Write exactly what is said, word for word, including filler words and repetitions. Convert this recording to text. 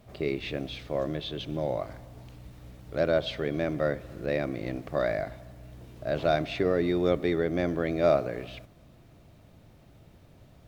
Occasions for Missus Moore. Let us remember them in prayer, as I'm sure you will be remembering others.